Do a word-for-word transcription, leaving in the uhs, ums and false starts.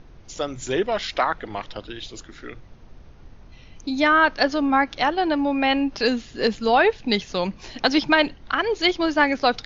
dann selber stark gemacht, hatte ich das Gefühl. Ja, also Mark Allen im Moment, es, es läuft nicht so. Also ich meine, an sich muss ich sagen, es läuft